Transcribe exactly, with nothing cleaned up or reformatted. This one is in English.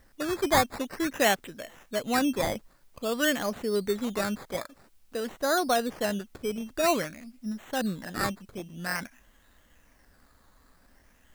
It was about six weeks after this, that one day, Clover and Elsie were busy downstairs. They were startled by the sound of Katie's bell ringing in a sudden and agitated manner.